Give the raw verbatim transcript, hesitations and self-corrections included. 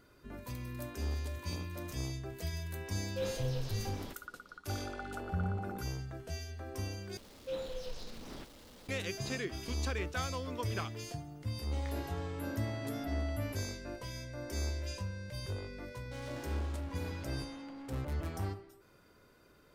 액체를 두 차례 짜 넣은 겁니다.